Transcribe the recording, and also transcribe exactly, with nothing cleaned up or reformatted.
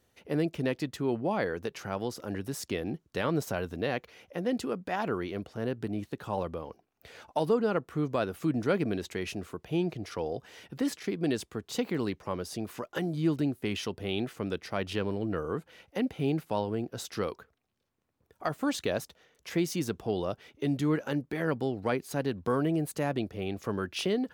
and then connected to a wire that travels under the skin, down the side of the neck, and then to a battery implanted beneath the collarbone. Although not approved by the Food and Drug Administration for pain control, this treatment is particularly promising for unyielding facial pain from the trigeminal nerve and pain following a stroke. Our first guest, Tracy Zappola, endured unbearable right-sided burning and stabbing pain from her chin